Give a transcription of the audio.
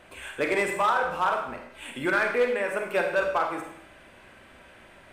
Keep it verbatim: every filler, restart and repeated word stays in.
लेकिन इस बार भारत ने यूनाइटेड नेशन के अंदर पाकिस्तान